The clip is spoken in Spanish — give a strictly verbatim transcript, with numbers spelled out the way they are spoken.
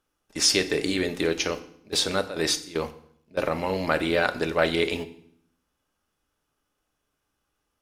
diecisiete y veintiocho de Sonata d'Estío de Ramón María del Valle in